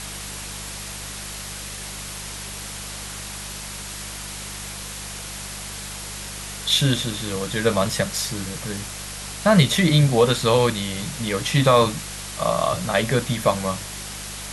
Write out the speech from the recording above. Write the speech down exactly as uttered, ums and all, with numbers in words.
是是是，我觉得蛮想吃的。对，那你去英国的时候，你你有去到呃哪一个地方吗？